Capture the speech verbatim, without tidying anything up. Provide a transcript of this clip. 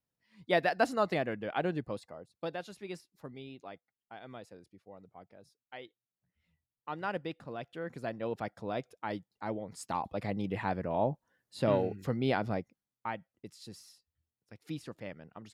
Yeah, that, that's another thing I don't do. I don't do postcards, but that's just because for me, like I, I might have said this before on the podcast. I I'm not a big collector because I know if I collect, I I won't stop. Like I need to have it all. So mm. for me, I'm like I it's just like feast or famine. I'm just